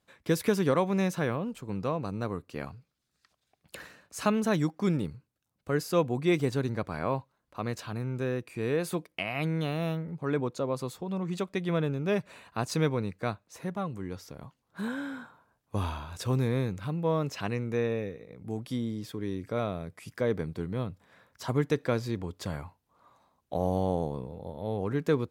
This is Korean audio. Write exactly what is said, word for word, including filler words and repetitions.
계속해서 여러분의 사연 조금 더 만나볼게요. 삼사육구 님, 벌써 모기의 계절인가 봐요. 밤에 자는데 계속 앵앵 벌레 못 잡아서 손으로 휘적대기만 했는데 아침에 보니까 세 방 물렸어요. 와, 저는 한번 자는데 모기 소리가 귓가에 맴돌면 잡을 때까지 못 자요. 어, 어 어릴 때부터